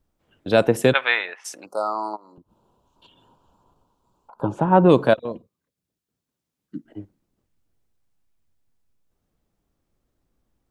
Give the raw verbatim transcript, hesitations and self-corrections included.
Já é a terceira vez. Então, cansado, quero.